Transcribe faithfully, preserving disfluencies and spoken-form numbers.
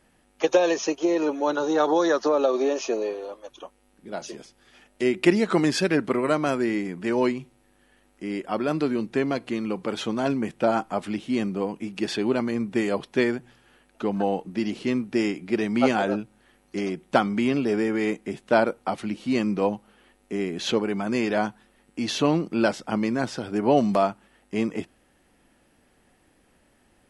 ¿Qué tal, Ezequiel? Buenos días a vos y a toda la audiencia de Metro. Gracias. Sí. Eh, quería comenzar el programa de, de hoy eh, hablando de un tema que en lo personal me está afligiendo y que seguramente a usted, como dirigente gremial, eh, también le debe estar afligiendo eh, sobremanera, y son las amenazas de bomba en